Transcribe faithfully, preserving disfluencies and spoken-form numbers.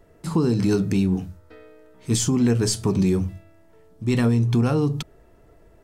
Hijo del Dios vivo. Jesús le respondió: Bienaventurado tú,